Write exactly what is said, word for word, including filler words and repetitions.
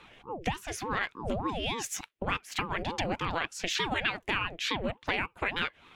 This is what Louise wants to want to do with her life. So she went out there and she would play a cornet.